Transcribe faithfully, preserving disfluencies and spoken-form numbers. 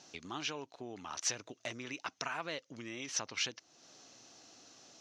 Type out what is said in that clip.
manželku, má dcerku Emily a práve u nej sa to všetko